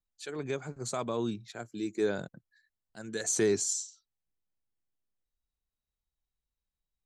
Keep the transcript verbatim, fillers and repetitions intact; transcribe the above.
شكلك جايب حاجة صعبة أوي، مش عارف ليه كده. عندي إحساس.